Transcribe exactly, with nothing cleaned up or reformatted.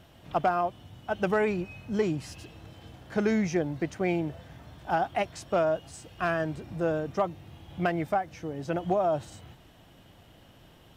about, at the very least, collusion between uh, experts and the drug manufacturers, and at worst,